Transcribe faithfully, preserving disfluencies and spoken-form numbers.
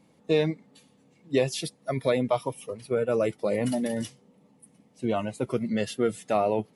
Um, yeah, it's just I'm playing back up front where I like playing, and um, to be honest, I couldn't miss with Darlow